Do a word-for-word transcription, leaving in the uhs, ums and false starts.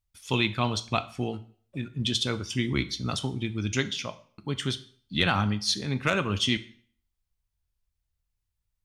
full e-commerce platform in, in just over three weeks. And that's what we did with the Drinks Drop, which was, you know, I mean, it's an incredible achievement.